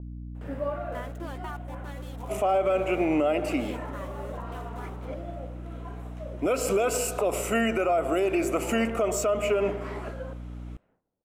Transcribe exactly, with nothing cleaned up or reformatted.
five hundred ninety. This list of food that I've read is the food consumption